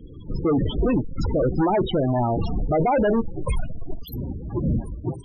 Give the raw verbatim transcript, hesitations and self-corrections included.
So it's free. So it's my chair now. Bye-bye, buddy.